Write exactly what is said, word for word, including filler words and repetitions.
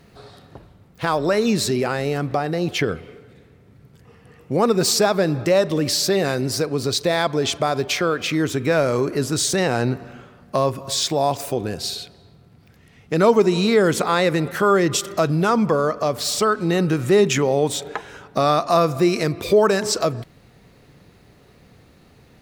How lazy I am by nature. One of the seven deadly sins that was established by the church years ago is the sin of slothfulness. And over the years, I have encouraged a number of certain individuals uh, of the importance of